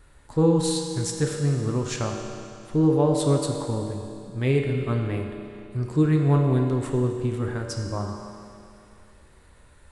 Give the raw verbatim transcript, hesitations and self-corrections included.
Close and stifling little shop, full of all sorts of clothing, made and unmade, including one window full of beaver hats and bonnet.